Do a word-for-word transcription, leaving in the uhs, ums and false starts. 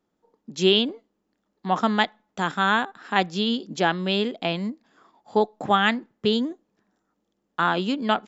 Jane, Mohamed Taha Haji Jamil and Ho Kwon Ping are you not